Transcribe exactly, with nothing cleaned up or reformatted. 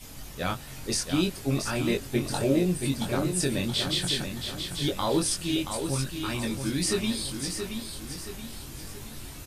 Ja, es geht um eine Bedrohung für die ganze Menschheit, die ausgeht von einem Bösewicht,